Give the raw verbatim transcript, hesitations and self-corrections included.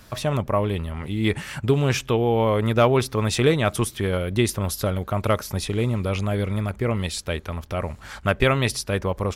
по всем направлениям. И думаю, что недовольство населения, отсутствие действенного социального контракта с населением даже, наверное, не на первом месте стоит, а на втором. На первом месте стоит вопрос,